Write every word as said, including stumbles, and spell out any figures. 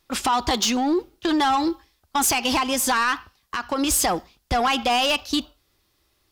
por falta de um, tu não consegue realizar a comissão. Então, a ideia é que